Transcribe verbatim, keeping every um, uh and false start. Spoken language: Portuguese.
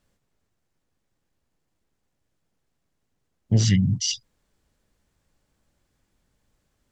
Gente.